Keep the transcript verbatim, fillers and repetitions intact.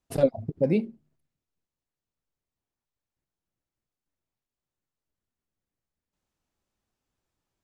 فاهم الفكره دي؟